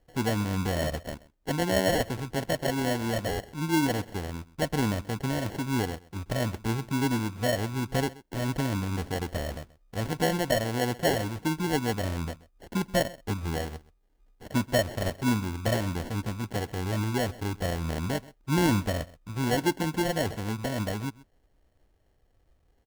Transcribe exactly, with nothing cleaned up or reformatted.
La prima continuare a seguire il trend positivo di iniziare a risultare mantenendo una qualità. La seconda dare la lettera distintiva della band, Skipper e Zero. Skipper sarà quindi il band senza zucchero tra le migliori qualità del mondo, mentre Zero continuerà a essere il band